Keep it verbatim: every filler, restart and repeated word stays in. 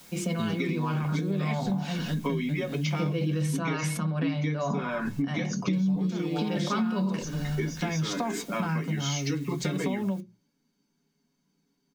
se non aiuti qualcuno che vedi sta, sta morendo, eh, quindi per quanto